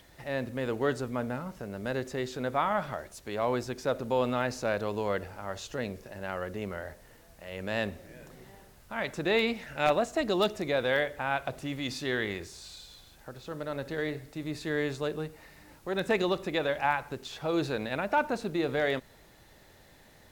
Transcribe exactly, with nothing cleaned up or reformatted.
And may the words of my mouth and the meditation of our hearts be always acceptable in thy sight, O Lord, our strength and our Redeemer. Amen. Amen. All right, today, uh, let's take a look together at a T V series. Heard a sermon on a T V series lately? We're going to take a look together at The Chosen. And I thought this would be a very